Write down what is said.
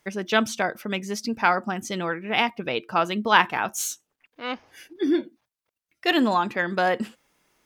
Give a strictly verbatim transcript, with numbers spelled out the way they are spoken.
a jump start from existing power plants in order to activate, causing blackouts. Mm. Good in the long term, but